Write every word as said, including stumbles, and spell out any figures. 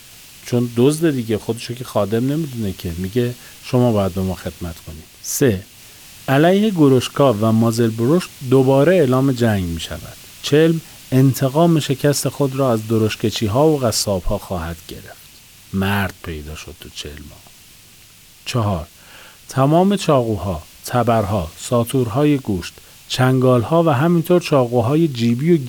چون دزد دیگه، خودشو که خادم نمیدونه که، میگه شما باید به ما خدمت کنید. سه، علیه گروشکا و مازل بروش دوباره اعلام جنگ می شود. چلم انتقام شکست خود را از درشکچی ها و قصاب ها خواهد گرفت. مرد پیدا شد تو چلما. چهار، تمام چاقوها، تبرها، ساطورهای گوشت، چنگالها و همینطور چاقوهای جیبی و